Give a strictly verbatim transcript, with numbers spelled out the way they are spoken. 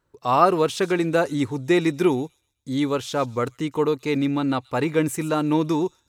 R ವರ್ಷಗಳಿಂದ ಈ ಹುದ್ದೆಲಿದ್ರೂ ಈ ವರ್ಷ ಬಡ್ತಿ ಕೊಡೋಕೆ ನಿಮ್ಮನ್ನ ಪರಿಗಣ್ಸಿಲ್ಲ ಅನ್ನೋದು